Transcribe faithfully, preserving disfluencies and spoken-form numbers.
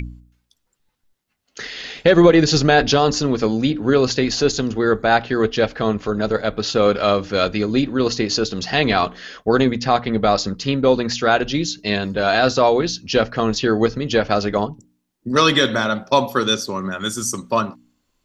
Hey everybody, this is Matt Johnson with Elite Real Estate Systems. We're back here with Jeff Cohn for another episode of uh, the Elite Real Estate Systems Hangout. We're going to be talking about some team building strategies, and uh, as always, Jeff Cohn is here with me. Jeff, how's it going? Really good, Matt. I'm pumped for this one, man. This is some fun.